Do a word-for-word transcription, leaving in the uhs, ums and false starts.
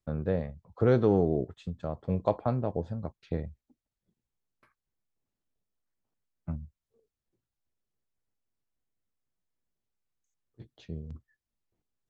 하는데 그래도 진짜 돈값 한다고 생각해. 응, 그치.